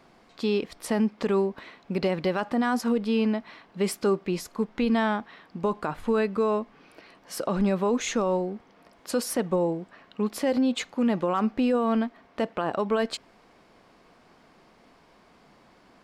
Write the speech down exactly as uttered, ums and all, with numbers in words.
v centru, kde v devatenáct hodin vystoupí skupina Boca Fuego s ohňovou show, co sebou lucerničku nebo lampion, teplé oblečení